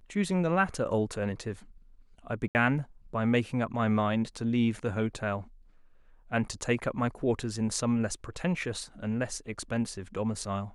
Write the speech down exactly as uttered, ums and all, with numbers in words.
Choosing the latter alternative, I began by making up my mind to leave the hotel, and to take up my quarters in some less pretentious and less expensive domicile.